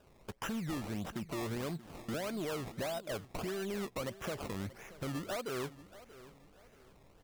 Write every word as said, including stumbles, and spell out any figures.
Two visions before him. One was that of tyranny and oppression, and the other